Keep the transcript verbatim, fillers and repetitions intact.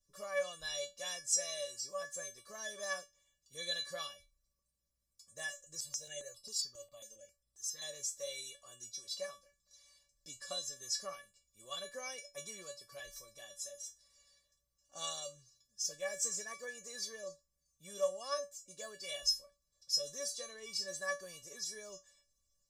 cry all night. God says, you want something to cry about, you're going to cry. That This was the night of Tisha B'Av, by the way, the saddest day on the Jewish calendar, because of this crying. You want to cry? I give you what to cry for, God says. Um, so God says, you're not going into Israel. You don't want, you get what you ask for. So this generation is not going into Israel.